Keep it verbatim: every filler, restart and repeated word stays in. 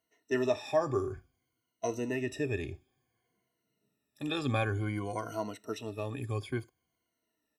They were the harbor of the negativity. And it doesn't matter who you are, how much personal development you go through.